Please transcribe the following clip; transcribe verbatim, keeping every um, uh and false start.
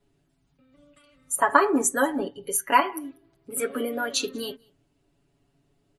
В саванне знойной и бескрайней, где были ночи дни,